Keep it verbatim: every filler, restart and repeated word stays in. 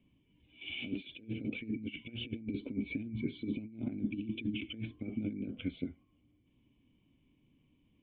Als stellvertretende Sprecherin des Konzerns ist Susanne eine beliebte Gesprächspartnerin der Presse.